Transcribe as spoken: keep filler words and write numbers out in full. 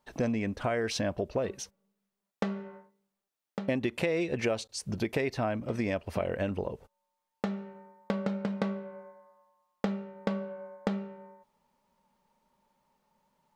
then the entire sample plays. And decay adjusts the decay time of the amplifier envelope.